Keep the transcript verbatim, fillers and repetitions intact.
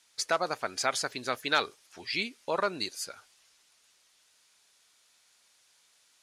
Restava defensar-se fins al final, fugir o rendir-se.